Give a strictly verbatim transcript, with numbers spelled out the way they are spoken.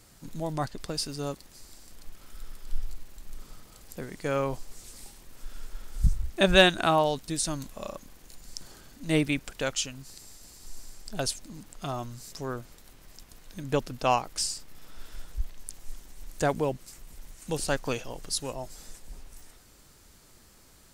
more marketplaces up. There we go. And then I'll do some uh, Navy production as um, for and build the docks. That will most likely help as well.